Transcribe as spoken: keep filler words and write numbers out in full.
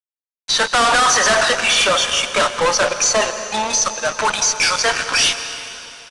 Cependant, ses attributions se superposent avec celles du ministre de la Police, Joseph Fouché.